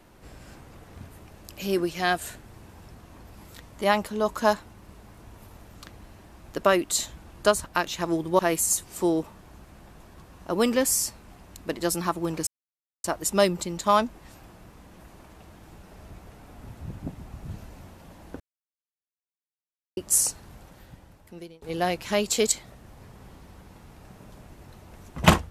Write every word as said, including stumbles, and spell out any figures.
Here we have the anchor locker. The boat does actually have all the space for a windlass, but it doesn't have a windlass at this moment in time. It's conveniently located.